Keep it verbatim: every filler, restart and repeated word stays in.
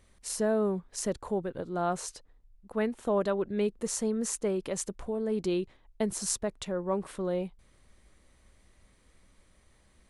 "So," said Corbett at last, "Gwen thought I would make the same mistake as the poor lady and suspect her wrongfully."